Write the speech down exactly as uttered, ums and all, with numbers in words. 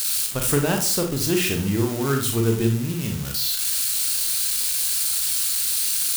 But for that supposition, your words would have been meaningless.